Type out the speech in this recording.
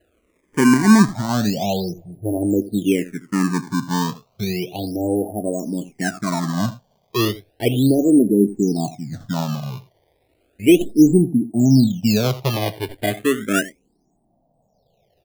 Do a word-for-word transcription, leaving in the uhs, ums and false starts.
So my mentality always when I'm making deals with friends or people who I know have a lot more stuff than I know, is I'd never negotiate off of the small money. This isn't the only deal from my perspective, but